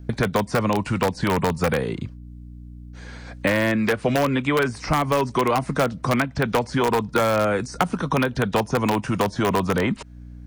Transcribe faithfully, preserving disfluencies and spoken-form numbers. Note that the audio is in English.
seven oh two dot co dot za. And for more Nigiwe's travels, go to africa connected dot co. Uh, it's africa connected dot seven oh two dot co dot za.